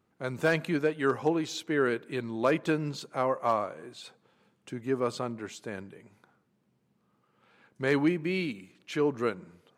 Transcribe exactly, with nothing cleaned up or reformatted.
And thank you that your Holy Spirit enlightens our eyes to give us understanding. May we be children